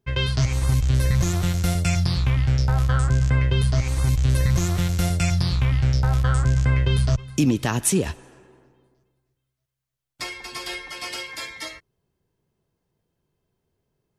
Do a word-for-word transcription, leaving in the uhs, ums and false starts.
Imitacija.